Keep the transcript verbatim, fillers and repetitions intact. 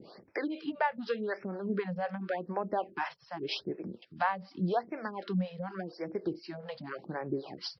ببینید این برگزاری رفراندوم به نظر من باید ما در بسترش ببینیم. وضعیت مردم ایران وضعیت بسیار نگران کننده است.